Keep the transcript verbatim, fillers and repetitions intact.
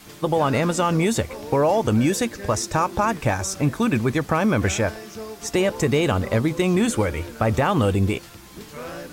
Available on Amazon Music for all the music plus top podcasts included with your Prime membership. Stay up to date on everything newsworthy by downloading the